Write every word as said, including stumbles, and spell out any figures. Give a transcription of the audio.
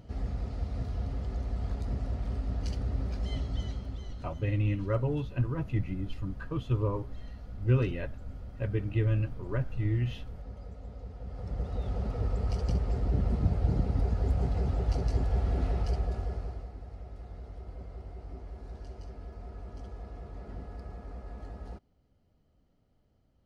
Albanian rebels and refugees from Kosovo Vilayet have been given refuge